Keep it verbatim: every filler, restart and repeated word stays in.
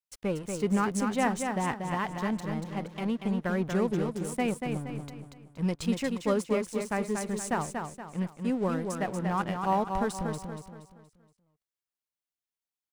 Space did not suggest that that gentleman had anything very jovial to say at the moment, and the teacher closed the exercises herself in a few words that were not at all personal.